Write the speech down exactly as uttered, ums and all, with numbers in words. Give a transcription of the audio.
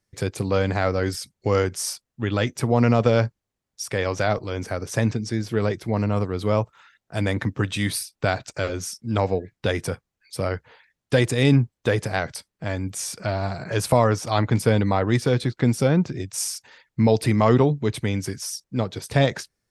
to, to learn how those words relate to one another, scales out, learns how the sentences relate to one another as well, and then can produce that as novel data. So data in, data out. And uh, as far as I'm concerned and my research is concerned, it's multimodal, which means it's not just text,